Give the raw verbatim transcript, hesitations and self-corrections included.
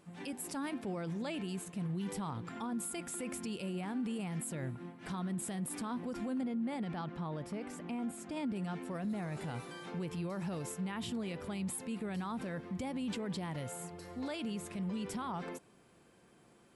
It's time for Ladies Can We Talk on six sixty A M The Answer. Common sense talk with women and men about politics and standing up for America. With your host, nationally acclaimed speaker and author, Debbie Georgatos. Ladies Can We Talk